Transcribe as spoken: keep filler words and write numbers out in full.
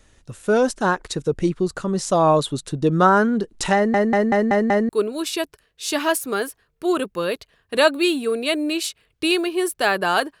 The first act of the People's Commissars was to demand ten کُنوُہ شیٚتھ شےٚ ہَس منٛز پوٗرٕ پٲٹھۍ رگبی یونین نِش ٹیمہِ ہٕنٛز تعداد